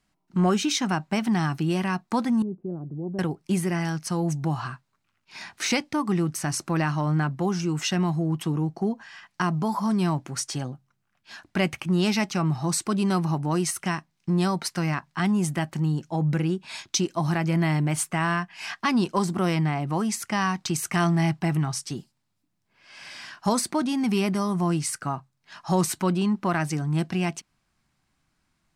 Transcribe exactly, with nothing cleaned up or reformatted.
Mojžišova pevná viera podnietila dôveru Izraelcov v Boha. Všetok ľud sa spoľahol na Božiu všemohúcu ruku a Boh ho neopustil. Pred kniežaťom Hospodinovho vojska neobstoja ani zdatní obry, či ohradené mestá, ani ozbrojené vojská, či skalné pevnosti. Hospodin viedol vojsko. Hospodin porazil nepriateľa